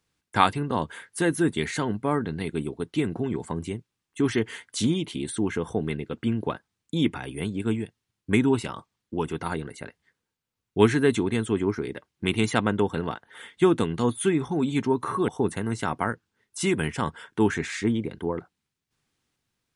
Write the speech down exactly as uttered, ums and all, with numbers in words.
打听到在自己上班的那个有个电工有房间，就是集体宿舍后面那个宾馆，一百元一个月。没多想，我就答应了下来。我是在酒店做酒水的，每天下班都很晚，要等到最后一桌客后才能下班，基本上都是十一点多了。